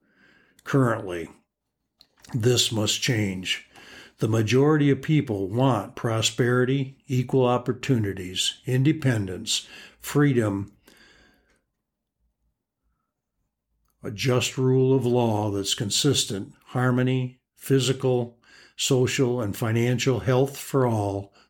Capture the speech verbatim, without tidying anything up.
currently. This must change. The majority of people want prosperity, equal opportunities, independence, freedom, a just rule of law that's consistent, harmony, physical, social, and financial health for all,